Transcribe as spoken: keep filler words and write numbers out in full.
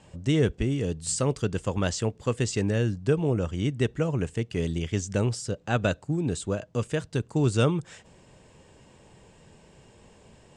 D E P du Centre de formation professionnelle de Mont-Laurier déplore le fait que les résidences à bas coût ne soient offertes qu'aux hommes.